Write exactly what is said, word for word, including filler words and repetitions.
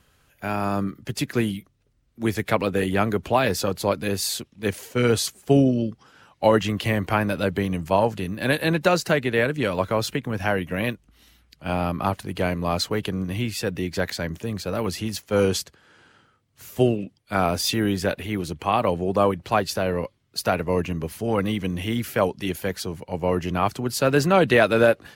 um, particularly with a couple of their younger players. So it's like their their first full Origin campaign that they've been involved in, and it, and it does take it out of you. Like I was speaking with Harry Grant um, after the game last week, and he said the exact same thing. So that was his first full uh, series that he was a part of, although he'd played State of, State of Origin before, and even he felt the effects of, of Origin afterwards. So there's no doubt that, that